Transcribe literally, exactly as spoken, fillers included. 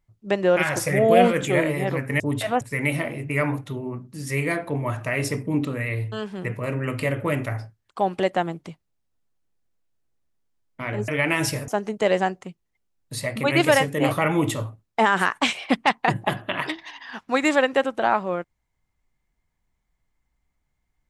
vendedores Ah, con se le puede mucho retirar, eh, dinero. retener, Es escucha, bas- tenés, eh, digamos, tú llega como hasta ese punto de, Ujú, de poder bloquear cuentas completamente. para Es hacer ganancias. bastante interesante. O sea que Muy no hay que hacerte diferente, enojar mucho. ajá, muy diferente a tu trabajo, ¿verdad?